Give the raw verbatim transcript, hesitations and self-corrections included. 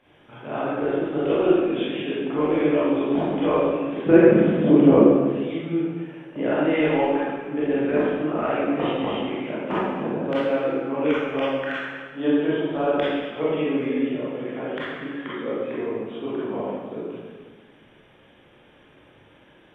Ja, das ist eine Doppelgeschichte. Im Grunde genommen so zweitausendsechs, zweitausendsieben die Annäherung mit dem Westen eigentlich nicht geklappt hat. Weil ja im Grunde genommen wir zwischenzeitlich kontinuierlich auf die gleiche Kriegssituation zurückgeworfen sind.